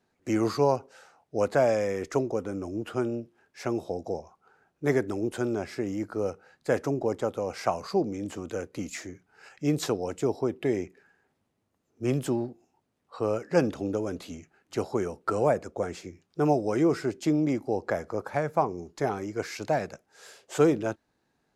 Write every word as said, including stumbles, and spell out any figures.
比如说，我在中国的农村生活过，那个农村呢是一个在中国叫做少数民族的地区，因此我就会对民族和认同的问题就会有格外的关心。那么我又是经历过改革开放这样一个时代的，所以呢，